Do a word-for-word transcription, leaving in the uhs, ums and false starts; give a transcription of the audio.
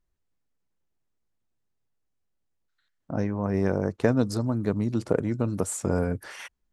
ايوه، هي كانت زمن جميل تقريبا، بس